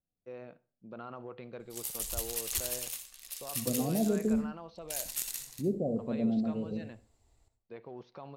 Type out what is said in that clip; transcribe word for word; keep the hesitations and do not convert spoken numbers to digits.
बनाना boating करके कुछ होता है, वो होता है। तो आपको जो बनाना एंजॉय बोटिंग? करना है ना वो सब है। ये क्या अब होता है भाई बनाना उसका मुझे बोटिंग? ना, देखो उसका